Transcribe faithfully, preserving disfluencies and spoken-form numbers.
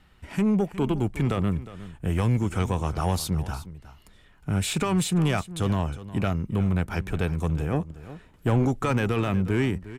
행복도도 높인다는 연구 결과가 나왔습니다. 실험심리학 저널이란 논문에 발표된 건데요. 영국과 네덜란드의